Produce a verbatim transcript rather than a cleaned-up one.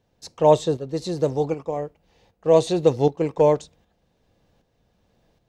crosses the, this is the vocal cord, crosses the vocal cords